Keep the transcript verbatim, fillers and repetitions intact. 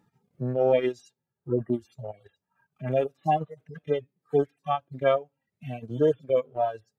noise, reduce noise. I know the song can get good, fast, go, and years ago it was